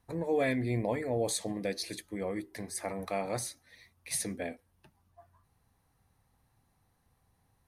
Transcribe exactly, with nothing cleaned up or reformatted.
Орон говь аймгийн Ноён овоо суманд ажиллаж буй оюутан Сарангаагаас гэсэн байв.